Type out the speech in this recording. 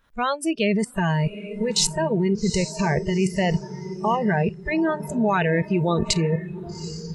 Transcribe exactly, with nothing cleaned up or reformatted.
Phronsie gave a sigh, which so went to Dick's heart that he said, "All right, bring on some water if you want to."